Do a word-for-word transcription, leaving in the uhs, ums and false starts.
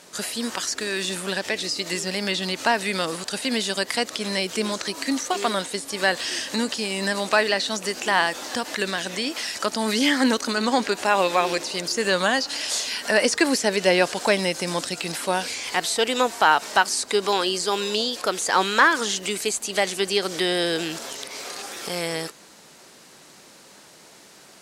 Votre film, parce que je vous le répète, je suis désolée, mais je n'ai pas vu votre film et je regrette qu'il n'a été montré qu'une fois pendant le festival. Nous qui n'avons pas eu la chance d'être là à Top le mardi, quand on vient à un autre moment, on ne peut pas revoir votre film. C'est dommage. Euh, est-ce que vous savez d'ailleurs pourquoi il n'a été montré qu'une fois? Absolument pas, parce que bon, ils ont mis comme ça en marge du festival, je veux dire de. Euh,